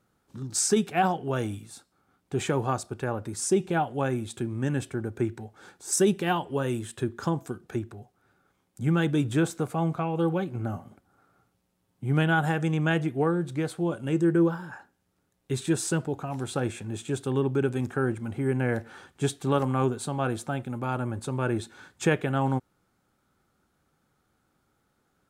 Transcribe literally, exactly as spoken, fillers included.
Seek out ways to show hospitality. Seek out ways to minister to people. Seek out ways to comfort people. You may be just the phone call they're waiting on. You may not have any magic words. Guess what? Neither do I. It's just simple conversation. It's just a little bit of encouragement here and there, just to let them know that somebody's thinking about them and somebody's checking on them.